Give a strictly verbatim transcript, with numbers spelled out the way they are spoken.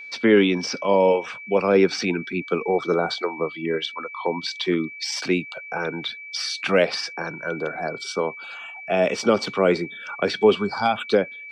experience of what I have seen in people over the last number of years when it comes to sleep and stress and, and their health. So uh, it's not surprising. I suppose we have to